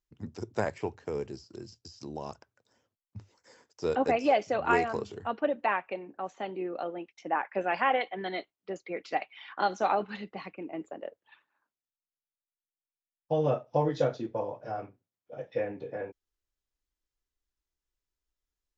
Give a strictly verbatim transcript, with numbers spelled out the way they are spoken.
The, the actual code is, is, is a lot. It's a, okay, it's yeah, so I, um, I'll put it back and I'll send you a link to that because I had it and then it disappeared today. Um, so I'll put it back and, and send it. I'll, uh, I'll reach out to you, Paul, um, and, and